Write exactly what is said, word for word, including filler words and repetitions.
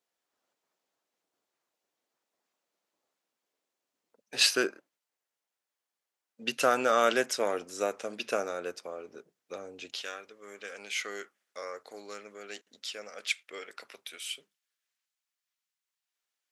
İşte bir tane alet vardı, zaten bir tane alet vardı daha önceki yerde. Böyle, hani, şöy aaa, kollarını böyle iki yana açıp böyle kapatıyorsun.